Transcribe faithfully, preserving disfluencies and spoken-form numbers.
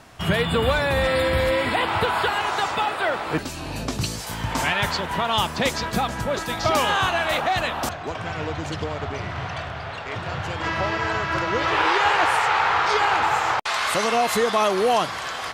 Fades away. Hits the shot at the buzzer. Van Exel cut off. Takes a tough twisting shot, oh. and he hit it. What kind of look is it going to be? It comes in the corner for the win. Yes! Yes! Philadelphia by one.